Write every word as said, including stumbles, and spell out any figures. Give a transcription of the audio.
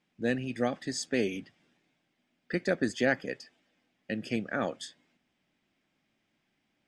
Then he dropped his spade, picked up his jacket, and came out.